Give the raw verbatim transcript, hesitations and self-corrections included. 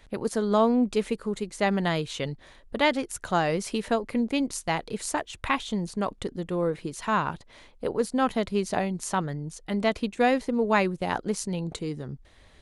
It was a long, difficult examination, but at its close he felt convinced that, if such passions knocked at the door of his heart, it was not at his own summons, and that he drove them away without listening to them.